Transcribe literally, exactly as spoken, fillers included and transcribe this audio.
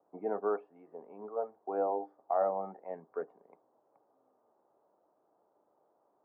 universities in England, Wales, Ireland, and Brittany.